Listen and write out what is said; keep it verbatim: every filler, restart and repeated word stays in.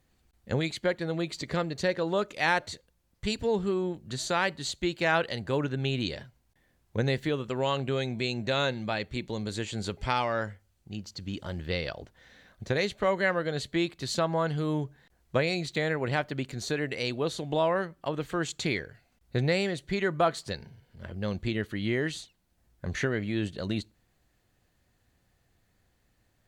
And we expect in the weeks to come to take a look at people who decide to speak out and go to the media when they feel that the wrongdoing being done by people in positions of power needs to be unveiled. On today's program, we're going to speak to someone who, by any standard, would have to be considered a whistleblower of the first tier. His name is Peter Buxton. I've known Peter for years. I'm sure we've used at least